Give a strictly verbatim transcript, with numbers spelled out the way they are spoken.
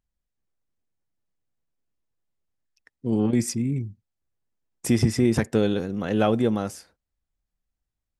Uy, sí. Sí, sí, sí, exacto. El, el ma- el audio más.